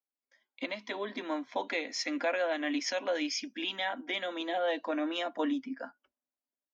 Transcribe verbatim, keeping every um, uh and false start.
En este último enfoque se encarga de analizar la disciplina denominada economía política.